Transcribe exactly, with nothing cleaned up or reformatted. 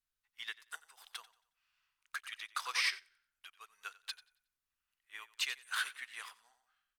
Il est important que tu décroches de bonnes notes et obtiennes régulièrement